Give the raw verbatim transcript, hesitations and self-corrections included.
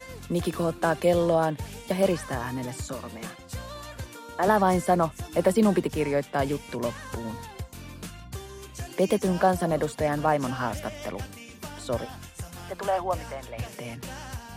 Nikki kohottaa kelloaan ja heristää hänelle sormea. Älä vain sano, että sinun piti kirjoittaa juttu loppuun. Petetyn kansanedustajan vaimon haastattelu. Sori. Se tulee huomiseen lehteen.